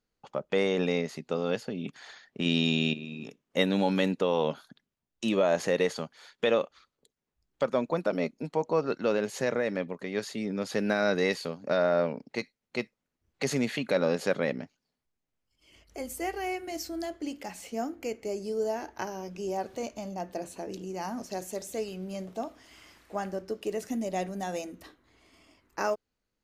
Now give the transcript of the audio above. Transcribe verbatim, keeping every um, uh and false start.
los papeles y todo eso, y, y en un momento iba a hacer eso. Pero, perdón, cuéntame un poco lo lo del C R M, porque yo sí no sé nada de eso. Ah, ¿qué, qué, qué significa lo del C R M? El C R M es una aplicación que te ayuda a guiarte en la trazabilidad, o sea, hacer seguimiento cuando tú quieres generar una venta.